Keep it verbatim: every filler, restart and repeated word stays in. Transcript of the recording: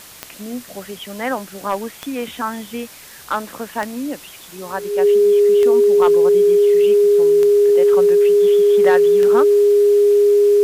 techniques, professionnelles. On pourra aussi échanger entre familles, puisqu'il y aura des cafés-discussions pour aborder des sujets qui sont peut-être un peu plus difficiles à vivre.